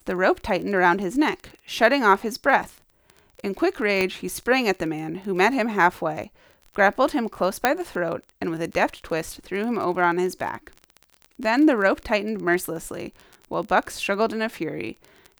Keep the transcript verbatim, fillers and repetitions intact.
The rope tightened around his neck, shutting off his breath. In quick rage, he sprang at the man, who met him halfway, grappled him close by the throat, and with a deft twist threw him over on his back. Then the rope tightened mercilessly, while Buck struggled in a fury,